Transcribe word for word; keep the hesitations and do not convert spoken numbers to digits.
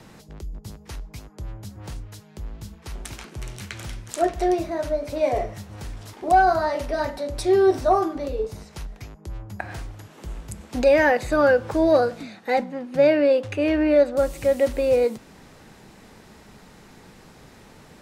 What do we have in here? Well, I got the two zombies. They are so cool. I'm very curious what's gonna be in.